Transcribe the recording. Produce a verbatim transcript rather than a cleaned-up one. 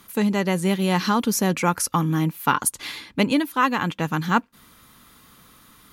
für hinter der Serie How to Sell Drugs Online Fast. Wenn ihr eine Frage an Stefan habt,